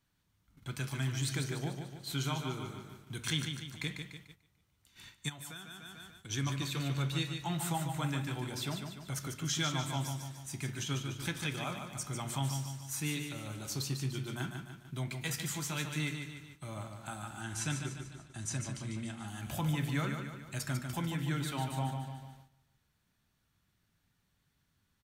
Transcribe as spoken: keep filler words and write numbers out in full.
peut-être même jusqu'à zéro, ce genre de, de crise. Okay. Et enfin, j'ai marqué sur mon papier « enfant, point d'interrogation », parce que toucher à l'enfance, c'est quelque chose de très très grave, parce que l'enfance, c'est euh, la société de demain. Donc, est-ce qu'il faut s'arrêter euh, à un simple, un simple entre guillemets, à un premier viol? Est-ce qu'un premier viol sur enfant